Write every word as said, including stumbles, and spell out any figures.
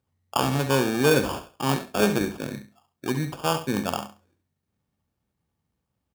I have a list on everything. What are you talking about?